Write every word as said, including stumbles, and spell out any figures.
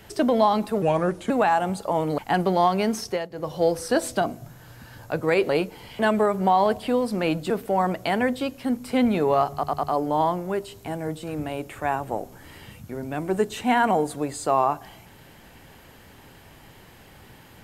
to belong to one or two atoms only and belong instead to the whole system. A greatly number of molecules may form energy continua along which energy may travel. You remember the channels we saw.